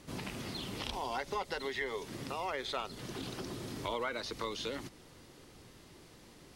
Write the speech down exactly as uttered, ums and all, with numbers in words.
Oh, I thought that was you. How are you, son? All right, I suppose, sir.